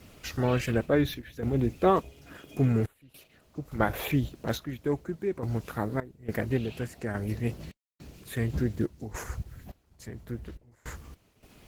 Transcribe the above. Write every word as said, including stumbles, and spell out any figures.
Franchement, je n'ai pas eu suffisamment de temps pour mon fils, pour ma fille, parce que j'étais occupé par mon travail. Regardez maintenant ce qui est arrivé. C'est un truc de ouf. C'est un truc de ouf.